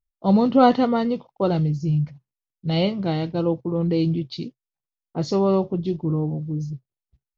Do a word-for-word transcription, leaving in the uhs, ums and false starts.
Omuntu atamanyi kukola mizinga naye ng'ayagala okulunda enjuki asobola okugigula obuguzi.